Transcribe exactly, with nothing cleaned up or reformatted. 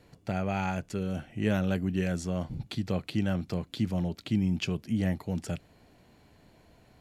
vált. Jelenleg ugye ez a ki tag, ki nem tag, ki van ott, ki nincs ott, ilyen koncert